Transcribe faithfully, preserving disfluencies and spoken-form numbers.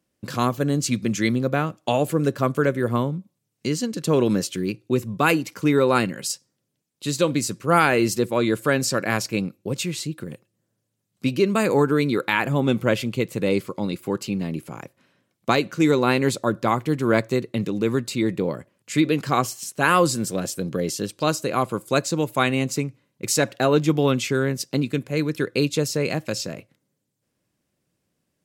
confidence you've been dreaming about, all from the comfort of your home, isn't a total mystery with Byte clear aligners. Just don't be surprised if all your friends start asking, what's your secret? Begin by ordering your at-home impression kit today for only fourteen ninety-five dollars. Byte clear aligners are doctor-directed and delivered to your door. Treatment costs thousands less than braces, plus they offer flexible financing, accept eligible insurance, and you can pay with your H S A F S A.